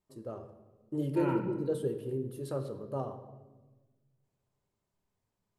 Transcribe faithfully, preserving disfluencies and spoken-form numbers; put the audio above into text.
几道？你根据自己的水平，你去上什么道？